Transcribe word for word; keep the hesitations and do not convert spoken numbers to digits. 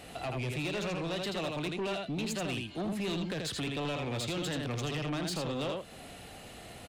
Avui a Figueres el rodatge de la pel·lícula Miss Dalí, un film que explica les relacions entre els dos germans Salvador